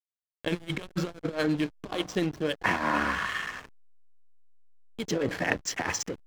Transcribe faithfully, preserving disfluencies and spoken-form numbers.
And he goes over and just bites into it. Ah, you're doing fantastic.